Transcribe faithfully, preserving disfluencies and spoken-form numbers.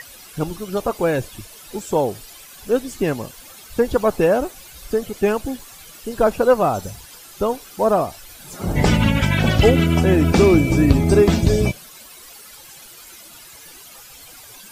É a música do Jota Quest. O Sol. Mesmo esquema. Sente a batera, sente o tempo, encaixa a levada. Então, bora lá. Um, dois e três e...